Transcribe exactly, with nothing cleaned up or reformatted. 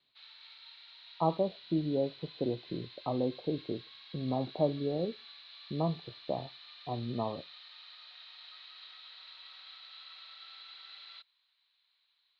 Other studio facilities are located in Montpellier, Manchester and Norwich.